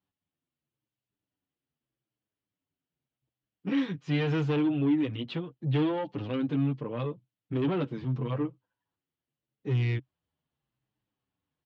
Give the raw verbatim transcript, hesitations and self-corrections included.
Sí, eso es algo muy de nicho. Yo personalmente no lo he probado. Me llama la atención probarlo. Eh